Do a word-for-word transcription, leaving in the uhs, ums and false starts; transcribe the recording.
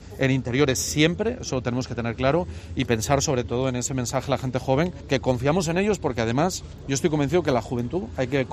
En interiores siempre, eso lo tenemos que tener claro y pensar sobre todo en ese mensaje a la gente joven, que confiamos en ellos porque además yo estoy convencido que la juventud hay que